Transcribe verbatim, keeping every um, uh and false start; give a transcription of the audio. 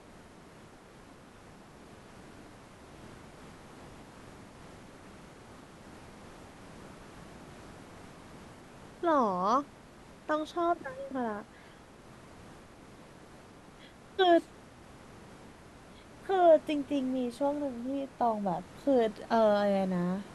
หรอต้องชอบนะค่ะคือคือจริงๆมีช่วงหนึ่งที่ตองแบบคือเอออะไรนะ